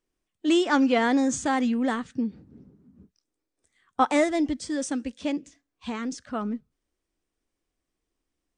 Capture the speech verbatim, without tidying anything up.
Lige om hjørnet, så er det juleaften. Og advent betyder som bekendt Herrens komme.